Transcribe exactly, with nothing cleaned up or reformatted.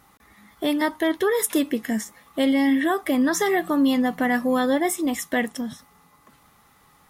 En aperturas típicas, el enroque no se recomienda para jugadores inexpertos.